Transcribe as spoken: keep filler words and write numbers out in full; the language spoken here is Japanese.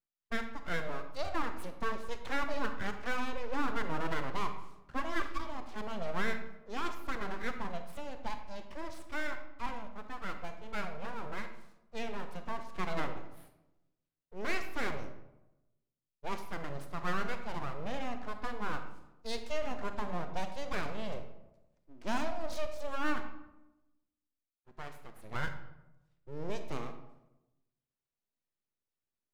まあの命と光を与えるようなものなので、これを得るためにはイエス様の後についていくしか得ることができないような命と光なんです。まさにイエス様に従わなければ見ることも生きることもできない現実を私たちが見て